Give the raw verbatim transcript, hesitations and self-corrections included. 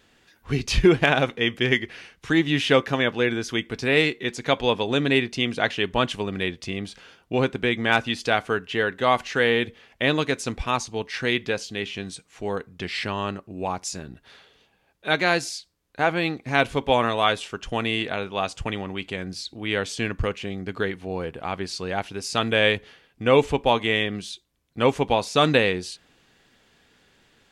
We do have a big preview show coming up later this week, but today it's a couple of eliminated teams, actually a bunch of eliminated teams. We'll hit the big Matthew Stafford, Jared Goff trade, and look at some possible trade destinations for Deshaun Watson. Now, guys, having had football in our lives for twenty out of the last twenty-one weekends, we are soon approaching the great void. Obviously, after this Sunday, no football games, no football Sundays.